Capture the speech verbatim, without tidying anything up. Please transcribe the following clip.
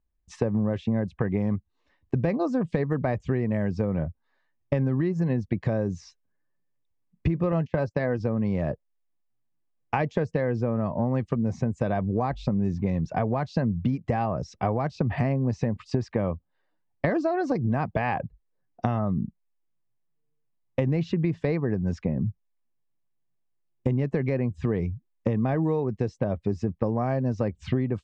seven rushing yards per game. The Bengals are favored by three in Arizona. And the reason is because people don't trust Arizona yet. I trust Arizona only from the sense that I've watched some of these games. I watched them beat Dallas. I watched them hang with San Francisco. Arizona's like not bad. Um, and they should be favored in this game. And yet they're getting three. And my rule with this stuff is if the line is like three to